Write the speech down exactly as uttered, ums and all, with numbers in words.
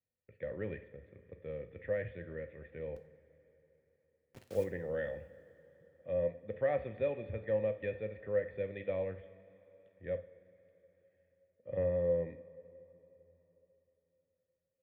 It's got really expensive, but the, the trash cigarettes are still floating around. Um, the price of Zeldas has gone up. Yes, that is correct. seventy dollars. Yep. Um,